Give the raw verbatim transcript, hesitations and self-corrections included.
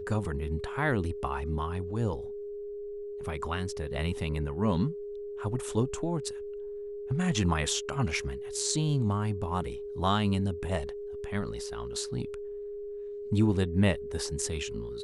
governed entirely by my will. If I glanced at anything in the room, I would float towards it. Imagine my astonishment at seeing my body lying in the bed, apparently sound asleep. You will admit the sensation was